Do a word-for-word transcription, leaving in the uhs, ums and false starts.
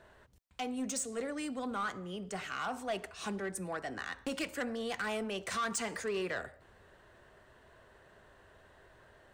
And you just literally will not need to have like hundreds more than that. Take it from me, I am a content creator.